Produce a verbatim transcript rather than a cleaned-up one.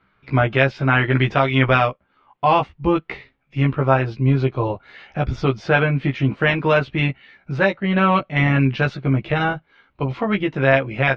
My guest and I are going to be talking about Off Book, the improvised musical, episode seven, featuring Fran Gillespie, Zach Reno, and Jessica McKenna. But before we get to that, we have